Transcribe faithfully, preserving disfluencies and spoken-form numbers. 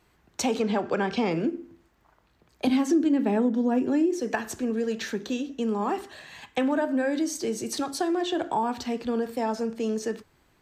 taken help when I can. It hasn't been available lately, so that's been really tricky in life. And what I've noticed is it's not so much that I've taken on a thousand things of